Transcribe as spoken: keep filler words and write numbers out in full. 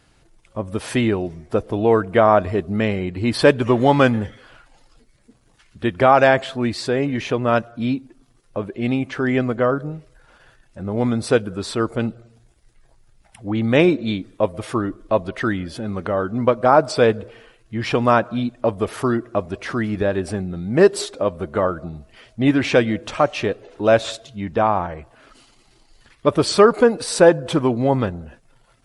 of the field that the Lord God had made. He said to the woman, "Did God actually say you shall not eat of any tree in the garden?" And the woman said to the serpent, "We may eat of the fruit of the trees in the garden, but God said, you shall not eat of the fruit of the tree that is in the midst of the garden, neither shall you touch it, lest you die." But the serpent said to the woman,